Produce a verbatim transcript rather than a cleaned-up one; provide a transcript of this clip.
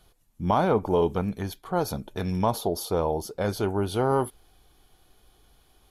Myoglobin is present in muscle cells as a reserve